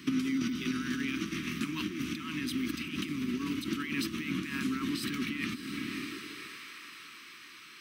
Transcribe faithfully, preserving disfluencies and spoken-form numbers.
new beginner area. And what we've done is we've taken the world's greatest big bad rebels token